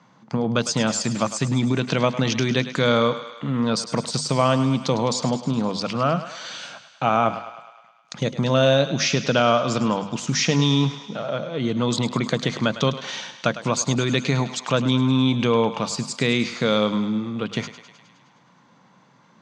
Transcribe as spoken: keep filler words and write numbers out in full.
no obecně asi dvacet dní bude trvat, než dojde k zprocesování toho samotného zrna. A jakmile už je teda zrno usušený jednou z několika těch metod, tak vlastně dojde k jeho uskladnění do klasických, do těch